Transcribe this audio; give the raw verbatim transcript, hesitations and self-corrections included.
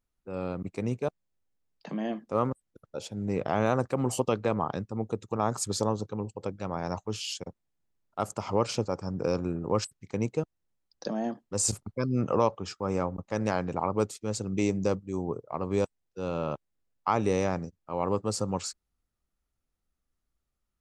آه، ميكانيكا. تمام. تمام. عشان يعني انا اكمل خطط الجامعه، انت ممكن تكون عكس، بس انا عاوز اكمل خطط الجامعه، يعني اخش افتح ورشه بتاعت هند... ورشه ميكانيكا، تمام. بس في مكان راقي شويه، او مكان يعني العربيات فيه مثلا بي ام دبليو، عربيات عاليه يعني، او عربيات مثلا مرسيدس.